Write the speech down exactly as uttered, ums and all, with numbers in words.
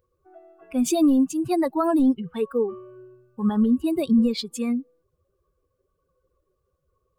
感谢您今天的光临与惠顾，我们明天的营业时间